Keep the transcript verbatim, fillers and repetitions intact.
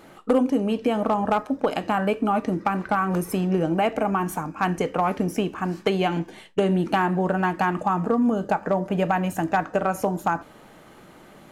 รวมถึงมีเตียงรองรับผู้ป่วยอาการเล็กน้อยถึงปานกลางหรือสีเหลืองได้ประมาณ สามพันเจ็ดร้อย ถึง สี่พัน เตียงโดยมีการบูรณาการความร่วมมือกับโรงพยาบาลในสังกัดกระทรวงสาธารณสุข